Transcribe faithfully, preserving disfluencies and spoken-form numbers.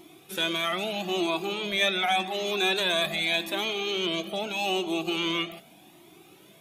سمعوه وهم يلعبون لاهية قلوبهم